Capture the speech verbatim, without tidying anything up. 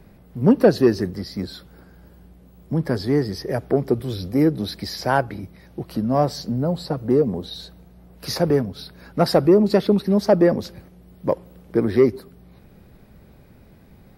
Muitas vezes ele disse isso. Muitas vezes é a ponta dos dedos que sabe o que nós não sabemos, que sabemos. Nós sabemos e achamos que não sabemos. Bom, pelo jeito,